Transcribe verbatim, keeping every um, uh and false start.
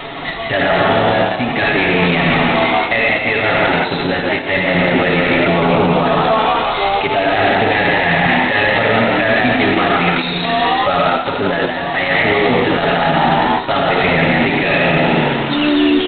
dalam singkat ini Esdras sebelas Desember dua ribu dua puluh empat kita akan dengarkan dan merenungkan Injil Matius bab sebelas ayat dua puluh delapan sampai dengan tiga puluh.